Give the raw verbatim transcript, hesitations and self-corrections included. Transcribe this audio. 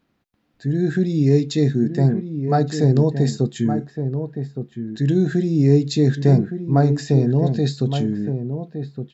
トゥルーフリー エイチエフテン マイク性能テスト中。トゥルーフリー エイチエフテン マイク性能テスト中。